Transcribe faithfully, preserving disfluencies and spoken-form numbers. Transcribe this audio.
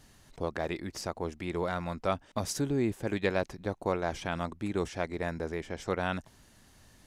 Polgári ügyszakos bíró elmondta, a szülői felügyelet gyakorlásának bírósági rendezése során